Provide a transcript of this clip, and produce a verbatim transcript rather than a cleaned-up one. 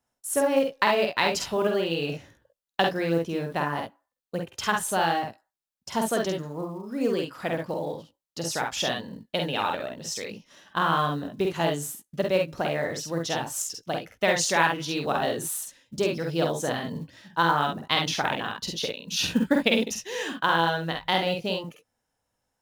So I, I I totally agree with you that like Tesla Tesla did really critical disruption in the auto industry um, because the big players were just like their strategy was dig your heels in um, and try not to change, right? Um, and I think